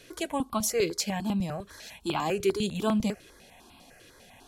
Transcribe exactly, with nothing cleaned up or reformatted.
함께 볼 것을 제안하며 이 아이들이 이런 대